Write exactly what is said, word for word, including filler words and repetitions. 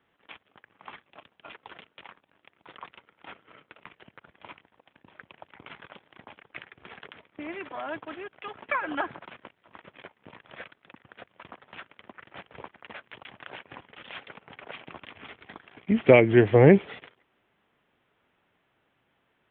Hey bug, what are you doing? These dogs are fine.